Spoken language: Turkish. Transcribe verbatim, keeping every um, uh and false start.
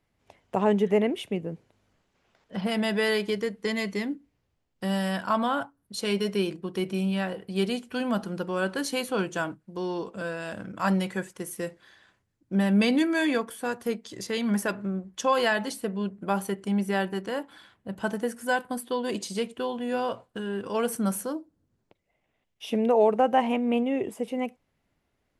Daha önce denemiş miydin? H M B G'de denedim. Ee, ama şeyde değil, bu dediğin yer, yeri hiç duymadım da. Bu arada şey soracağım, bu e, anne köftesi Me- menü mü yoksa tek şey mi? Mesela m, çoğu yerde, işte bu bahsettiğimiz yerde de e, patates kızartması da oluyor, içecek de oluyor. Ee, orası nasıl? Şimdi orada da hem menü seçenekleri